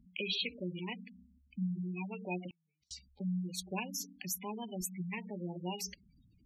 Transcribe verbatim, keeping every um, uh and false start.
Eixe quadrat formava quatre, un dels quals estava destinat a guardar els cavalls.